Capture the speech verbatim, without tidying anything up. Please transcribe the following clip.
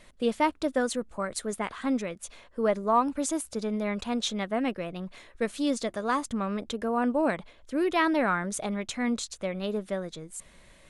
The effect of those reports was that hundreds, who had long persisted in their intention of emigrating, refused at the last moment to go on board, threw down their arms, and returned to their native villages.